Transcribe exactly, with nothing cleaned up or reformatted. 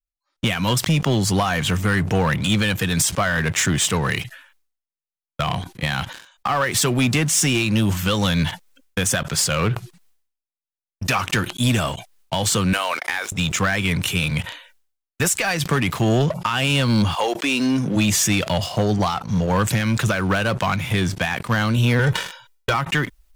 Yeah, most people's lives are very boring, even if it inspired a true story. So, yeah. All right, so we did see a new villain this episode. Doctor Ito, also known as the Dragon King. This guy's pretty cool. I am hoping we see a whole lot more of him because I read up on his background here. Doctor